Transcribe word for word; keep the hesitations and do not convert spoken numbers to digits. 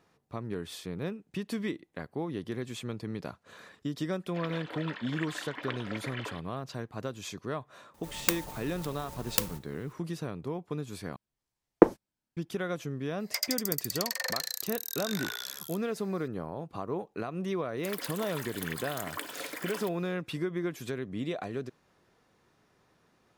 밤 열 시에는 비투비라고 얘기를 해주시면 됩니다. 이 기간 동안은 공이로 시작되는 유선 전화 잘 받아주시고요. 혹시 관련 전화 받으신 분들 후기 사연도 보내주세요. 비키라가 준비한 특별 이벤트죠. 마켓 람디. 오늘의 선물은요, 바로 람디와의 전화 연결입니다. 그래서 오늘 비글비글 주제를 미리 알려드릴게요.